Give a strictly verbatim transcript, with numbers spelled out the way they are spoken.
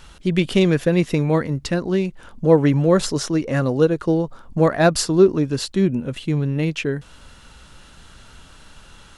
He became, if anything, more intently, more remorselessly analytical, more absolutely the student of human nature.